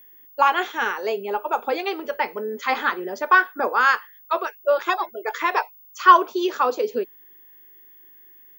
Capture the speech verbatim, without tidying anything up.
ร้านอาหารอะไรอย่างเงี้ย แล้วก็แบบ เพราะยังไงมึงจะแต่งบนชายหาดอยู่แล้วใช่เปล่า? แบบว่าก็แบบ เออ แค่แบบ เหมือนกับแค่แบบเช่าที่เขาเฉย ๆ